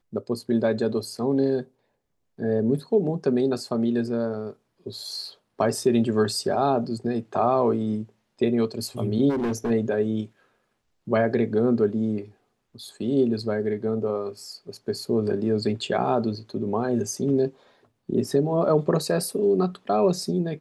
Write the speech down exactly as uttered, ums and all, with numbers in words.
da possibilidade de adoção, né? É muito comum também nas famílias a, os pais serem divorciados, né, e tal, e terem outras Sim. famílias, né, e daí vai agregando ali os filhos, vai agregando as, as pessoas ali, os enteados e tudo mais, assim, né? E esse é, uma- é um processo natural, assim, né?